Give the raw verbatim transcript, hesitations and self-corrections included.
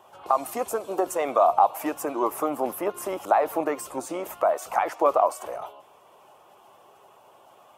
Am vierzehnten Dezember ab vierzehn Uhr fünfundvierzig live und exklusiv bei Sky Sport Austria.